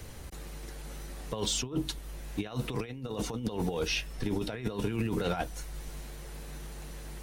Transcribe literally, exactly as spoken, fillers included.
Pel sud hi ha el torrent de la Font del Boix, tributari del riu Llobregat.